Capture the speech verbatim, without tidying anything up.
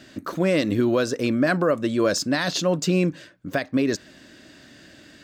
Quinn, who was a member of the U S national team, in fact, made his